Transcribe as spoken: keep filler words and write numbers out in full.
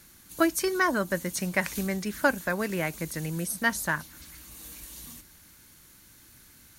Wyt ti'n meddwl byddet ti'n gallu mynd i ffwrdd â wyliau gyda ni mis nesaf?